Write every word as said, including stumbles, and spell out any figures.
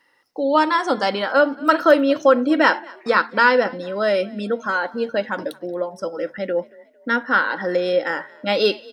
กูว่าน่าสนใจดีนะเออมันเคยมีคนที่แบบอยากได้แบบนี้เว้ยมีลูกค้าที่เคยทำเดี๋ยวกูลองส่งเล็บให้ดูหน้าผาทะเลอ่ะไงอีก